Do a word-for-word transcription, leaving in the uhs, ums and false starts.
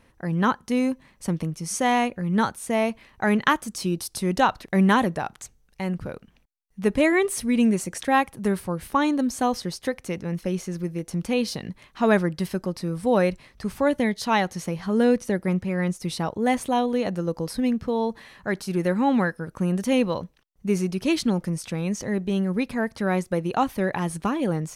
or not do, something to say or not say, or an attitude to adopt or not adopt, end quote. The parents reading this extract therefore find themselves restricted when faced with the temptation, however difficult to avoid, to force their child to say hello to their grandparents, to shout less loudly at the local swimming pool, or to do their homework or clean the table. These educational constraints are being recharacterized by the author as violence